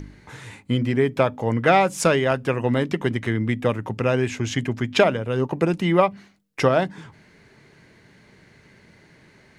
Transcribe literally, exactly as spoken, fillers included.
in diretta con Gazza e altri argomenti, quindi che vi invito a recuperare sul sito ufficiale Radio Cooperativa, cioè